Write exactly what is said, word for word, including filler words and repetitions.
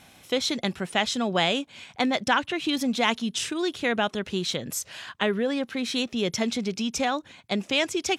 efficient and professional way, and that Doctor Hughes and Jackie truly care about their patients. I really appreciate the attention to detail and fancy technology